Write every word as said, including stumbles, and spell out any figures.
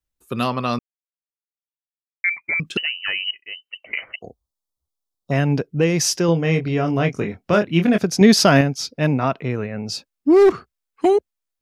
phenomenon. And they still may be unlikely, but even if it's new science and not aliens, woo!